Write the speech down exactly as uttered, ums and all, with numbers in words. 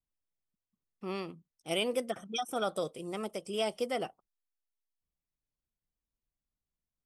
امم رنجة تاخديها سلطات انما تاكليها كده لا.